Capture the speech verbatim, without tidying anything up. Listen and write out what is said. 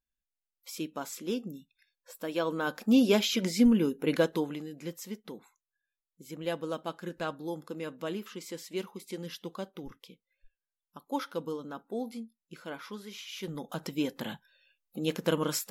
Всей последней стоял на окне ящик с землей, приготовленный для цветов. Земля была покрыта обломками обвалившейся сверху стены штукатурки. Окошко было на полдень и хорошо защищено от ветра. В некотором расстоянии